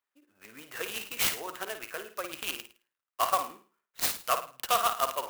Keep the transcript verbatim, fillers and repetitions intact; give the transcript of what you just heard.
विविधैः शोधनविकल्पैः अहं स्तब्धः अभवम्।